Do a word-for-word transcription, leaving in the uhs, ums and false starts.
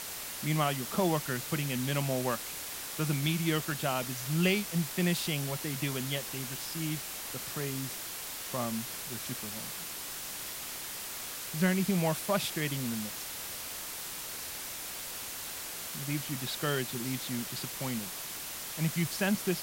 Meanwhile, your coworker is putting in minimal work, does a mediocre job, is late in finishing what they do, and yet they receive the praise from their supervisor. Is there anything more frustrating than this? It leaves you discouraged. It leaves you disappointed. And if you've sensed this